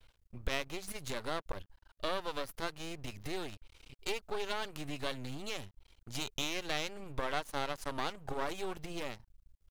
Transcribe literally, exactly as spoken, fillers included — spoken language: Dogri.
बैगेज दी जगह पर अव्यवस्था गी दिखदे होई एह् कोई र्हानगी दी गल्ल नेईं ऐ जे एयरलाइन बड़ा सारा समान गोआई ओड़दी ऐ।